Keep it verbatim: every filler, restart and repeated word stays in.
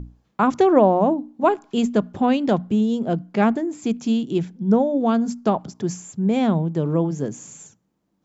After all, what is the point of being a garden city if no one stops to smell the roses?